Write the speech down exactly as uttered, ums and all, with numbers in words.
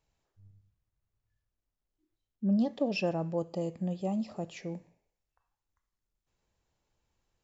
мне тоже работает но я не хочу